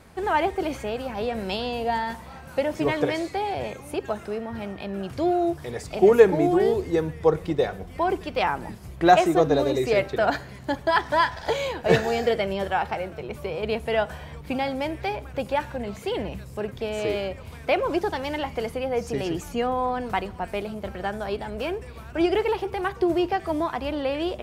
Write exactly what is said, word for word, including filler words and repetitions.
Haciendo varias teleseries ahí en Mega, pero finalmente, sí, pues estuvimos en, en Me Too. En School, en, en Me Too y en Porque Te Amo. Porque Te Amo. Clásicos de la televisión chilena. Oye, es muy entretenido trabajar en teleseries, pero finalmente te quedas con el cine, porque sí. te hemos visto también en las teleseries de televisión, sí, sí. varios papeles interpretando ahí también, pero yo creo que la gente más te ubica como Ariel Levy